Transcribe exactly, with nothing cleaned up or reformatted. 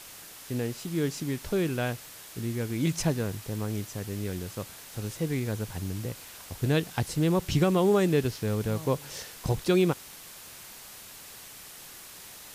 지난 십이월 십일 토요일 날 우리가 그 일 차전, 대망 일 차전이 열려서 저도 새벽에 가서 봤는데 어, 그날 아침에 막 비가 너무 많이 내렸어요. 그래갖고 어. 걱정이 많